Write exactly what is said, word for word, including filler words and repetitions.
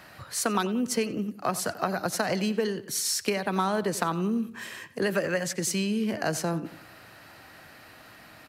så mange ting, og så, og, og så alligevel sker der meget af det samme, eller hvad, hvad jeg skal sige, altså...